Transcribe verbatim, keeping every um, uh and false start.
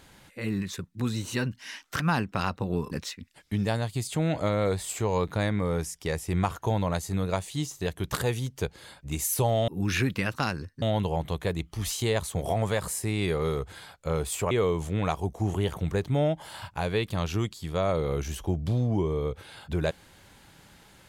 Elle se positionne très mal par rapport au, là-dessus. Une dernière question euh, sur quand même euh, ce qui est assez marquant dans la scénographie, c'est-à-dire que très vite, des cendres ou jeux théâtral, en tant cas des poussières sont renversées euh, euh, sur et euh, vont la recouvrir complètement, avec un jeu qui va euh, jusqu'au bout euh, de la